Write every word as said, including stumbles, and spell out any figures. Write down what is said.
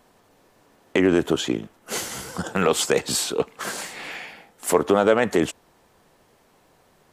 E gli ho detto sì, lo stesso. Fortunatamente il